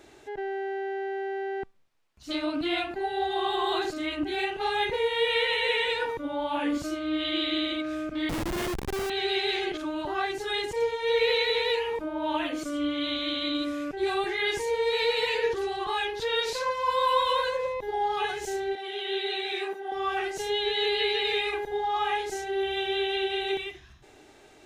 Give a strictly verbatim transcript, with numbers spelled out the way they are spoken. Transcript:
旧年过，新年来临，欢喜日日主爱最近，欢喜有日新，主恩之深，欢喜欢喜欢喜。